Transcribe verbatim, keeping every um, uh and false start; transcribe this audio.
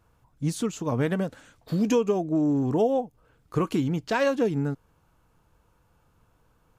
있을 수가. 왜냐하면 구조적으로 그렇게 이미 짜여져 있는